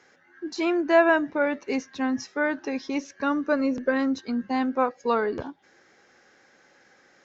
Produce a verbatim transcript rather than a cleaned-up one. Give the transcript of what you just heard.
Jim Davenport is transferred to his company's branch in Tampa, Florida.